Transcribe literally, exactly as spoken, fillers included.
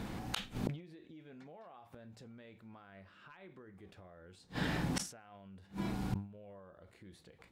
use it even more often to make my hybrid guitars sound more acoustic.